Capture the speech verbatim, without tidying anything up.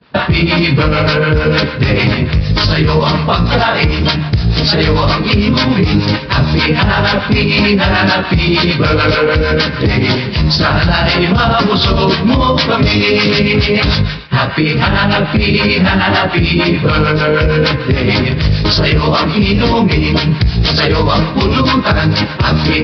Happy birthday, sa'yo ang pagkain, sa'yo ang inumin. Happy, happy, happy birthday. Sana'y mabusog mo kami. Happy, happy, happy birthday. Sa'yo ang inumin, sa'yo ang pulutan. Happy